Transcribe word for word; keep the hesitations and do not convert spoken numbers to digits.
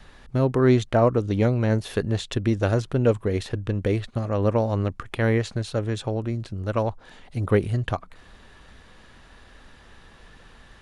Milbury's doubt of the young man's fitness to be the husband of Grace had been based not a little on the precariousness of his holdings and little in Great Hintock.